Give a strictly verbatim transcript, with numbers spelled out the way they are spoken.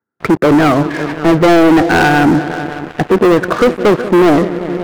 people know. And then um, I think it was Crystal Smith